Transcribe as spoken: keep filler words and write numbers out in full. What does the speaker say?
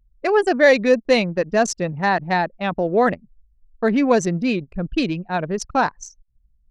It was a very good thing that Destin had had ample warning, for he was indeed competing out of his class.